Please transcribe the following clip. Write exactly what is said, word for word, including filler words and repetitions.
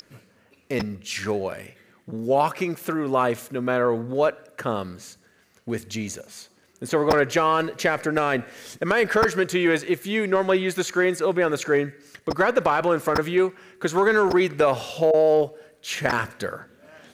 and joy, walking through life no matter what comes with Jesus. And so we're going to John chapter nine. And my encouragement to you is if you normally use the screens, it'll be on the screen, but grab the Bible in front of you because we're going to read the whole chapter.